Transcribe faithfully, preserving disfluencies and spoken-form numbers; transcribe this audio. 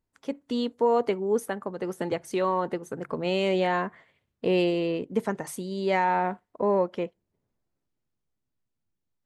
¿Qué tipo te gustan? ¿Cómo te gustan de acción? ¿Te gustan de comedia? Eh, ¿de fantasía? ¿O qué?